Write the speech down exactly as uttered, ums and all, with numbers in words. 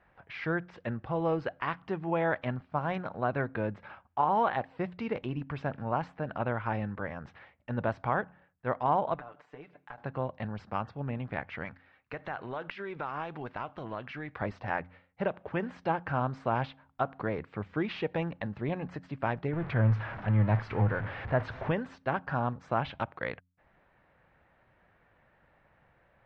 shirts and polos, activewear, and fine leather goods, all at fifty to eighty percent less than other high-end brands. And the best part? They're all about safe, ethical, and responsible manufacturing. Get that luxury vibe without the luxury price tag. Hit up quince.com slash upgrade for free shipping and three sixty-five day returns on your next order. That's quince.com slash upgrade.